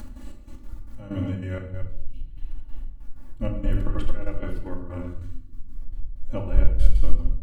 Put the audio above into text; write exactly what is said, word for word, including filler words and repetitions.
I'm in the, uh, I'm in the approach for, uh, L A X, so